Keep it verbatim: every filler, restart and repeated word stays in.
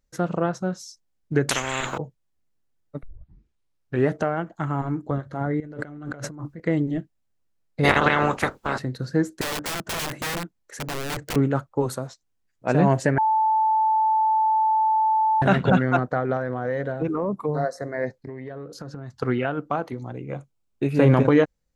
esas razas de trabajo. Ella estaba, ajá, cuando estaba viviendo acá en una casa más pequeña, ella no tenía mucho espacio, entonces tenía tanta energía que se podía destruir las cosas. O sea, ¿Vale? no, se me, se me comió una tabla de madera, Qué o loco. sea, se me destruía, el- o sea, se me destruía el patio, marica. Sí, O sí, sea, y no entiendo. podía